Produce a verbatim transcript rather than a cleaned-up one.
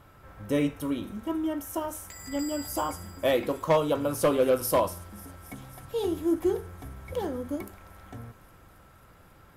Day three. Yum yum sauce. Yum yum sauce. Hey, don't call yum yum so yum yum sauce. Hey, Hugo. Hello, Hugo.